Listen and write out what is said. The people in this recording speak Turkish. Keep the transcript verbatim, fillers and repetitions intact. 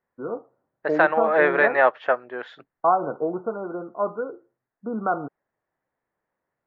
diyor. E sen oluşan o evreni evren, yapacağım diyorsun. Aynen. Oluşan evrenin adı bilmem ne.